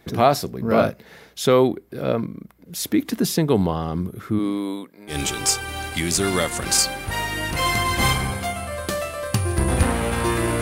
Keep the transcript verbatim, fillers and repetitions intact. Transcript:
Possibly, right. But so um, speak to the single mom who... Engines. User reference.